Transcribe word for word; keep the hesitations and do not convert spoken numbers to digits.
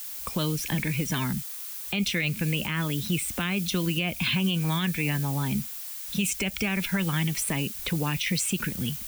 clothes under his arm. Entering from the alley, he spied Juliet hanging laundry on the line. He stepped out of her line of sight to watch her secretly